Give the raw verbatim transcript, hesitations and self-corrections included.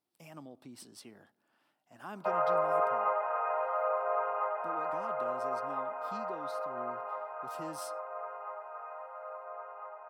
animal pieces here, and I'm going to do my part. But what God does is now he goes through with his